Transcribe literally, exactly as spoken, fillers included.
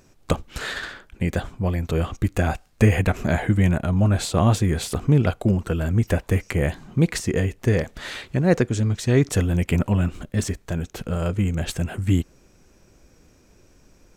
mutta niitä valintoja pitää tehdä hyvin monessa asiassa. Millä kuuntelee, mitä tekee, miksi ei tee. Ja näitä kysymyksiä itsellenikin olen esittänyt viimeisten viikkojen.